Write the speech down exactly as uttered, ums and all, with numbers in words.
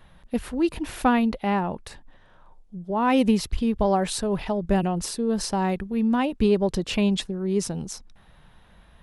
If we can find out why these people are so hell-bent on suicide, we might be able to change the reasons.